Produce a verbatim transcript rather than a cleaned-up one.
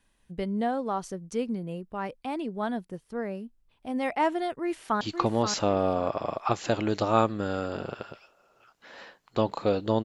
been no loss of dignity by any one of the three, and their evident refinement. Qui commence à, à faire le drame, euh, donc euh, dans,